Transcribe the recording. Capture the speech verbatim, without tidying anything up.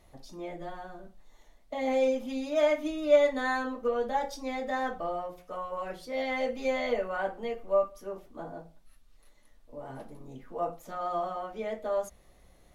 Dać nie da, ej, wije, wije nam go dać nie da, bo wkoło siebie ładnych chłopców ma. Ładni chłopcowie to